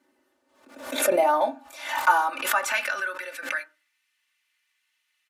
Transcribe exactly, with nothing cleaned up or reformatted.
for now. Um, if I take a little bit of a break